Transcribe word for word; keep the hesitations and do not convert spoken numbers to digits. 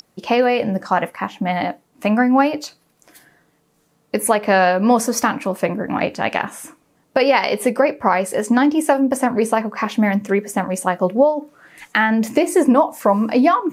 K weight and the Cardiff Cashmere fingering weight. It's like a more substantial fingering weight, I guess. But yeah, it's a great price. It's ninety-seven percent recycled cashmere and three percent recycled wool. And this is not from a yarn